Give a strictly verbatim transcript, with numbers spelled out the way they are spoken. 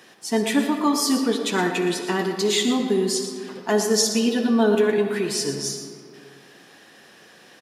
Centrifugal superchargers add additional boost as the speed of the motor increases.